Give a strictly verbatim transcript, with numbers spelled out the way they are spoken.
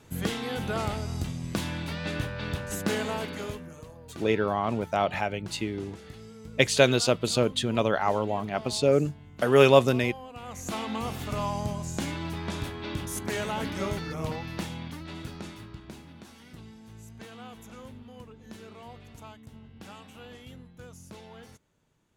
Later on, without having to extend this episode to another hour-long episode. I really love the Nate.